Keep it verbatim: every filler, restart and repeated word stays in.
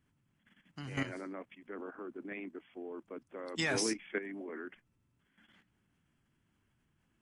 Mm-hmm. And I don't know if you've ever heard the name before, but uh, yes. Billy Fay Woodard.